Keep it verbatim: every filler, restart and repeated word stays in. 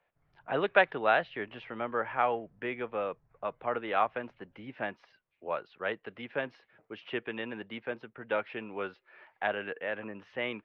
I look back to last year and just remember how big of a a part of the offense the defense was, right? The defense was chipping in, and the defensive production was at a at an insane